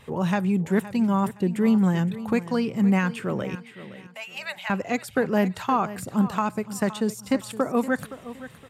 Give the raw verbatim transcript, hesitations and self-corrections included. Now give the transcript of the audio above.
will have you drifting off to dreamland quickly and naturally. They even have expert-led talks on topics such as tips for overcoming